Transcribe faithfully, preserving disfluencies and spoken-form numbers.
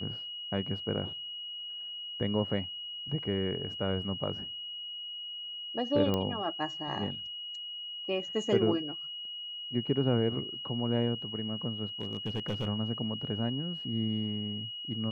Pues hay que esperar. Tengo fe de que esta vez no pase. Vas a ver que no Pero va a pasar. bien. Que este es el Pero bueno. yo quiero saber cómo le ha ido a tu prima con su esposo, que se casaron hace como tres años y, y no